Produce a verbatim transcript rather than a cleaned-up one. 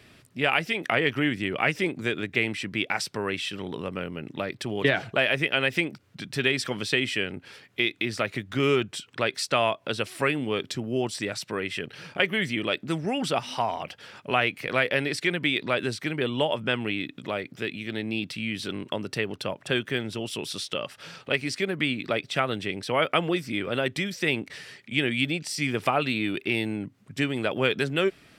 Yeah, I think I agree with you. I think that the game should be aspirational at the moment, like towards. Yeah. Like I think, and I think t- today's conversation it is like a good like start as a framework towards the aspiration. I agree with you. Like the rules are hard, like like, and it's going to be like there's going to be a lot of memory like that you're going to need to use in, on the tabletop, tokens, all sorts of stuff. Like it's going to be like challenging. So I, I'm with you, and I do think you know you need to see the value in doing that work. There's no